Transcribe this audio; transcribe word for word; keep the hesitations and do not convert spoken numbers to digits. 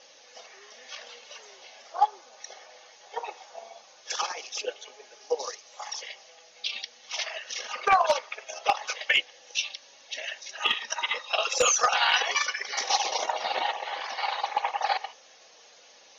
I serve you in the glory party. No one can stop me. A surprise.